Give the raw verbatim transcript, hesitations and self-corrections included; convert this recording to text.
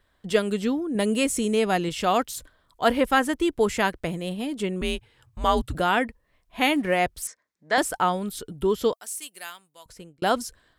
जंगजू नंगे सीने वाले शॉर्ट्स और हिफाज़ती पोशाक पहने हैं जिनमें माउथ गार्ड, हैंड रैप्स, दस आउंस (दो सौ अस्सी ग्राम) बॉक्सिंग ग्लव्स